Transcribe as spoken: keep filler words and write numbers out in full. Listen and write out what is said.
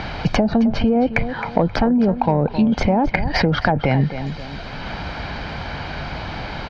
Itsasontziek Otxandioko iltzeak zeuzkaten.